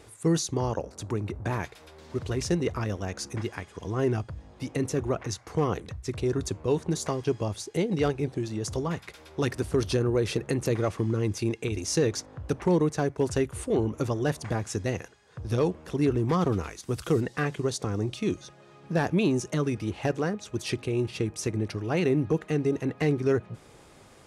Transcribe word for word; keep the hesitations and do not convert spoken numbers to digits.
First model to bring it back, replacing the I L X in the Acura lineup, the Integra is primed to cater to both nostalgia buffs and young enthusiasts alike. Like the first generation Integra from nineteen eighty-six, the prototype will take form of a liftback sedan, though clearly modernized with current Acura styling cues. That means L E D headlamps with chicane-shaped signature lighting bookending an angular